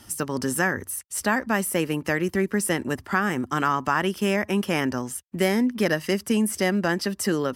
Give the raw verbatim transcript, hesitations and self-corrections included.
desserts. Start by saving thirty-three percent with Prime on all body care and candles. Then get a fifteen-stem bunch of tulips